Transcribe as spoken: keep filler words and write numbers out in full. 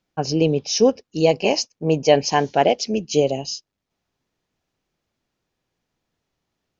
als límits sud i aquest mitjançant parets mitgeres.